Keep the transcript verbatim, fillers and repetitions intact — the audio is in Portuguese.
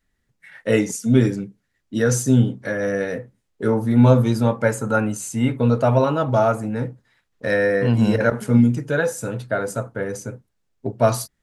É isso mesmo. E assim, é, eu vi uma vez uma peça da Nissi quando eu estava lá na base, né? É, e Uhum. era, foi muito interessante, cara, essa peça. O pastor